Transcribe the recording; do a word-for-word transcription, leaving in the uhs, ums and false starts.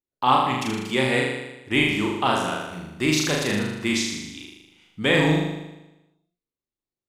आपने ट्यून किया है रेडियो आजाद हिंद, देश का चैनल, देश के लिए। मैं हूं